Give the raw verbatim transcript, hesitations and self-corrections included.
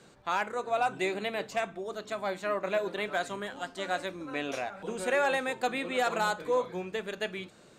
Hard rock वाला देखने में अच्छा है, बहुत अच्छा फाइव स्टार होटल है, उतने ही पैसों में अच्छे खासे मिल रहा है। दूसरे वाले में कभी भी आप रात को घूमते फिरते बीच